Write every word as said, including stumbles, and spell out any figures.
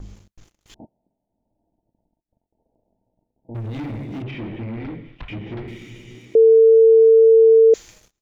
Один и четыре, четыре.